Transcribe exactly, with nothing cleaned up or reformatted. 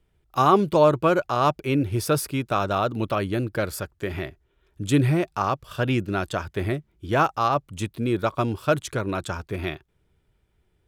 عام طور پر آپ ان حصص کی تعداد متعین کر سکتے ہیں جنہیں آپ خریدنا چاہتے ہیں یا آپ جتنی رقم خرچ کرنا چاہتے ہیں۔